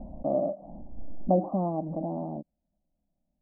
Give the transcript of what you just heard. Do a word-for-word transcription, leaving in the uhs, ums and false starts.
เอ่อใบทานก็ได้